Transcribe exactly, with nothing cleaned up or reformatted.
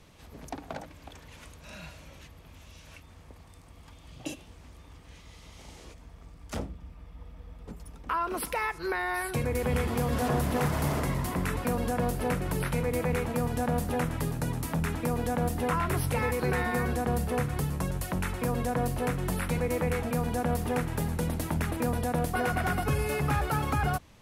I'm a scat man. I'm a scat man.